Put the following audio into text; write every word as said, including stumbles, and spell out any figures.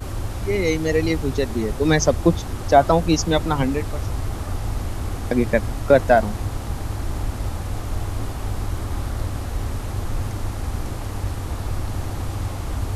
ये यही मेरे लिए फ्यूचर भी है, तो मैं सब कुछ चाहता हूँ कि इसमें अपना हंड्रेड परसेंट आगे कर, करता रहूँ।